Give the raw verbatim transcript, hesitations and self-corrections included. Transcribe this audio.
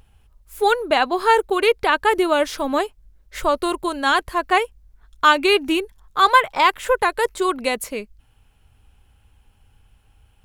Phone ব্যবহার করে টাকা দেওয়ার সময় সতর্ক না থাকায় আগের দিন আমার একশো টাকা চোট গেছে।